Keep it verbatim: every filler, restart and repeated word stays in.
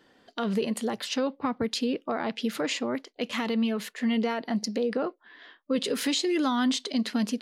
of the Intellectual Property, or I P for short, Academy of Trinidad and Tobago, which officially launched in twenty